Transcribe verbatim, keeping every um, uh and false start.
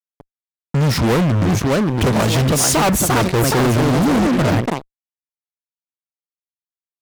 No joelho? No joelho? Toda a gente sabe como é que é o seu joelho, cara.